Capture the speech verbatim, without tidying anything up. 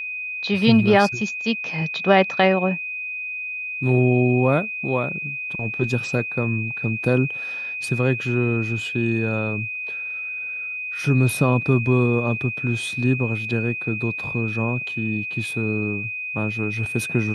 Tu vis une vie Merci. artistique, tu dois être très heureux. Ouais, ouais, on peut dire ça comme, comme tel. C'est vrai que je, je suis, euh, je me sens un peu, be- un peu plus libre, je dirais, que d'autres gens qui, qui se, ben, je, je fais ce que je